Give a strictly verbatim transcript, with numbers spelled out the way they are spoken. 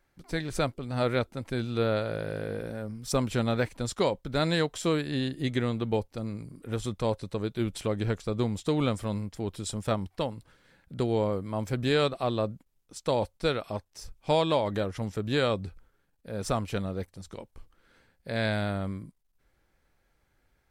till exempel den här rätten till eh, samkönade äktenskap, den är också i, i grund och botten resultatet av ett utslag i Högsta domstolen från tjugohundrafemton, då man förbjöd alla stater att ha lagar som förbjöd eh, samkönade äktenskap. Eh,